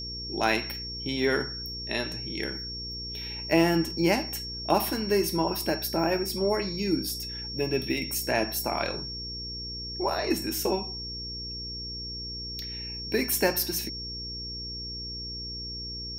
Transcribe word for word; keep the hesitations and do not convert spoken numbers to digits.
like here and here. And yet, often the small step style is more used than the big step style. Why is this so? Big step specific